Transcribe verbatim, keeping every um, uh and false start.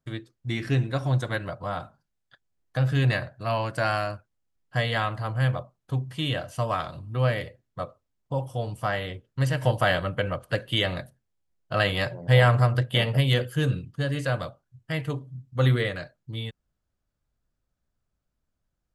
ชีวิตดีขึ้นก็คงจะเป็นแบบว่ากลางคืนเนี่ยเราจะพยายามทำให้แบบทุกที่อ่ะสว่างด้วยแบบพวกโคมไฟไม่ใช่โคมไฟอ่ะมันเป็นแบบตะเกียงอ่ะอะไรอย่างเงี้ยอ๋อพยายามทำตะเกียงให้เยอะขึ้นเพื่อที่จะแบบให้ทุกบริเวณอ่ะมี